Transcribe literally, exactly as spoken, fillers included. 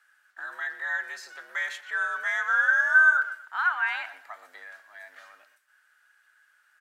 Oh my god, this is the best job ever! Alright. I'd probably be that way, I'd go with it.